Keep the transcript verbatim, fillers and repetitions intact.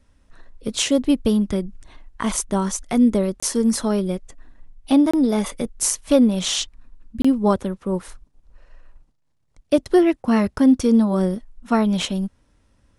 It should be painted, as dust and dirt soon soil it, and unless it's finished, be waterproof. It will require continual varnishing.